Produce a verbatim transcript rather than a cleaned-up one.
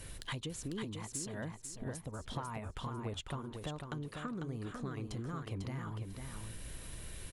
I just mean, I just that, mean sir, that, sir, was the reply, was the reply upon which Gaunt felt uncommonly inclined to knock him down.